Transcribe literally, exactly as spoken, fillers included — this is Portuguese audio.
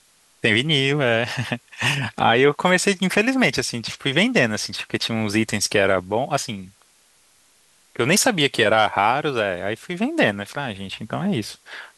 Tem vinil, é. Aí eu comecei, infelizmente, assim, tipo, fui vendendo, assim, tipo, porque tinha uns itens que era bom, assim, que eu nem sabia que era raros, é. Aí fui vendendo, né? Falei, ah, gente, então é isso.